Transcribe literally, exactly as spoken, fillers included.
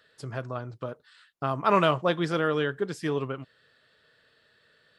some headlines, but um, I don't know. Like we said earlier, good to see a little bit more